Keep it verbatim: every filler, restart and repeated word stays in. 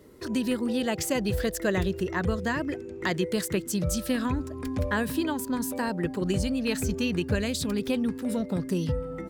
Déverrouiller l'accès à des frais de scolarité abordables, à des perspectives différentes, à un financement stable pour des universités et des collèges sur lesquels nous pouvons compter.